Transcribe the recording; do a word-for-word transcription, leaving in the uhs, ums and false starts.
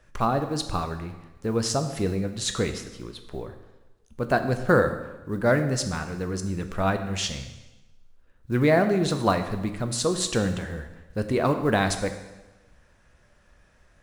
Pride of his poverty, there was some feeling of disgrace that he was poor, but that with her, regarding this matter, there was neither pride nor shame. The realities of life had become so stern to her that the outward aspect